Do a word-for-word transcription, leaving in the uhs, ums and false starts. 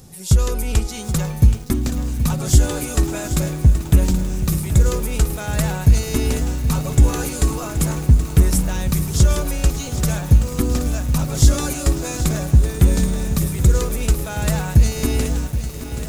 If you show me ginger, I go show you pepper. If you throw me fire, hey, I go pour you water. This time if you show me ginger, I go show you pepper. If you throw me fire, hey.